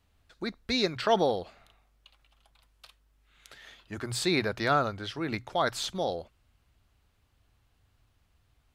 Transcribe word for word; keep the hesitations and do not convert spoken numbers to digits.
We'd be in trouble. You can see that the island is really quite small.